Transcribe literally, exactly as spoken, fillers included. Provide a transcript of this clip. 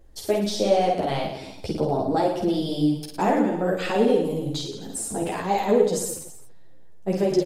friendship and I people won't like me. I remember hiding any achievements. Like I, I would just, like if I did